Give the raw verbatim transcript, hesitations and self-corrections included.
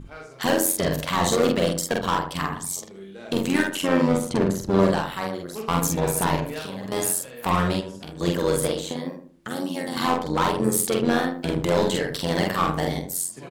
host of Casually Baked the podcast. If you're curious to explore the highly responsible side of cannabis, farming, and legalization, I'm here to help lighten the stigma and build your canna confidence.